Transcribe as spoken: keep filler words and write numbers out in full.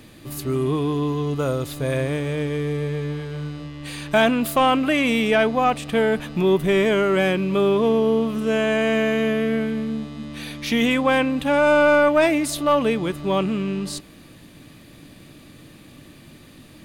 through the fair. And fondly I watched her move here and move there. She went her way slowly with one